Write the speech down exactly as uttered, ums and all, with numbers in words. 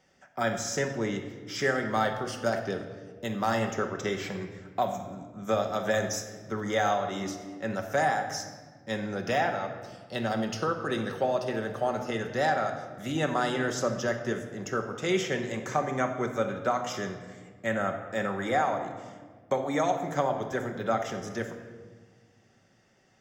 I'm simply sharing my perspective and my interpretation of the events, the realities, and the facts, and the data, and I'm interpreting the qualitative and quantitative data via my intersubjective interpretation and coming up with a deduction and a, and a reality. But we all can come up with different deductions, different